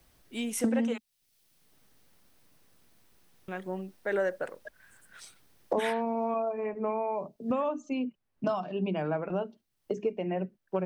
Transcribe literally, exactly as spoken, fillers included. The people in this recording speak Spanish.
Y siempre que con algún pelo de perro. Oh, no, no, sí. No, el- mira, la verdad es que tener, por